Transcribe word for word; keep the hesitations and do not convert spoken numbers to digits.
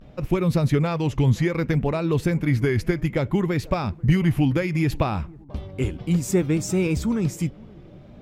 Fueron sancionados con cierre temporal los centros de estética Curve Spa, Beautiful Day Spa. El I C B C es una institución